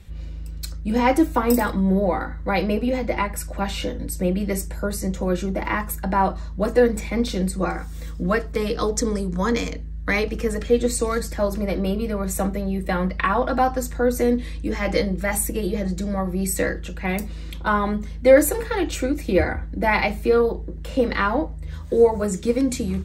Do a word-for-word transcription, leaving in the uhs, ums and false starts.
You had to find out more, right? Maybe you had to ask questions. Maybe this person towards you to ask about what their intentions were, what they ultimately wanted, right? Because the Page of Swords tells me that maybe there was something you found out about this person. You had to investigate, you had to do more research, okay? Um, there is some kind of truth here that I feel came out or was given to you